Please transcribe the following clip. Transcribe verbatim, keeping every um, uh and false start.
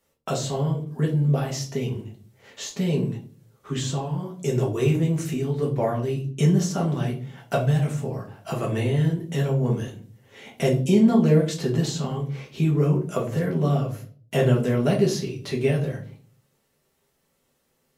A song written by Sting. Sting, who saw in the waving field of barley in the sunlight a metaphor of a man and a woman. And in the lyrics to this song, he wrote of their love and of their legacy together.